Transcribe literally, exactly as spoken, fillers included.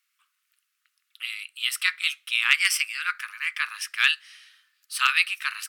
Eh, y es que el que haya seguido la carrera de Carrascal sabe que Carrascal